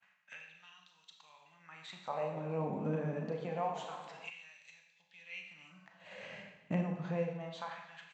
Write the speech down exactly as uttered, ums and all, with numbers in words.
uh, de maand door te komen. Maar je ziet alleen maar zo, uh, dat je rooster hebt op je rekening. En op een gegeven moment zag ik